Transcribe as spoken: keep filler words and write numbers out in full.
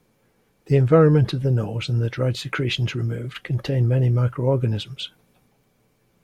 The environment of the nose and the dried secretions removed contain many microorganisms.